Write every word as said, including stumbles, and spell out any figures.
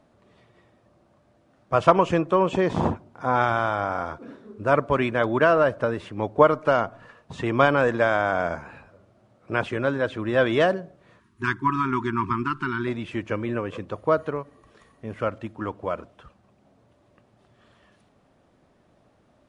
Pasamos entonces a dar por inaugurada esta decimocuarta Semana de la Nacional de la Seguridad Vial, de acuerdo a lo que nos mandata la Ley dieciocho mil novecientos cuatro en su artículo cuarto.